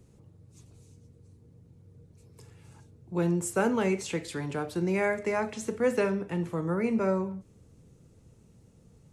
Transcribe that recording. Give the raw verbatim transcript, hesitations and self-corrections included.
When sunlight strikes raindrops in the air, they act as a prism and form a rainbow.